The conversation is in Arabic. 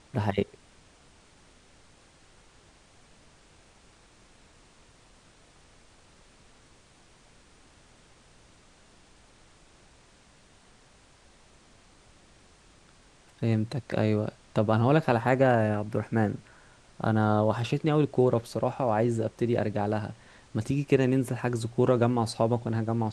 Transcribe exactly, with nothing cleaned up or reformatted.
ده حقيقي. فهمتك، ايوه. طب انا هقولك على حاجه يا عبد الرحمن، انا وحشتني قوي الكوره بصراحه، وعايز ابتدي ارجع لها. ما تيجي كده ننزل حجز كوره، جمع اصحابك وانا هجمع